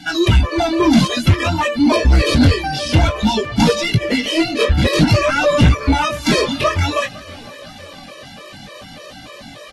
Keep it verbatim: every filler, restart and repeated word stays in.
I like my movies, I like my women, short, low budget, and independent. I like my film like I like